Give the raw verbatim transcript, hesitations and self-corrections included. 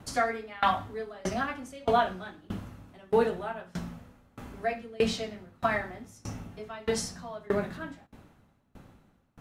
starting out realizing, oh, I can save a lot of money and avoid a lot of regulation and requirements if I just call everyone a contractor.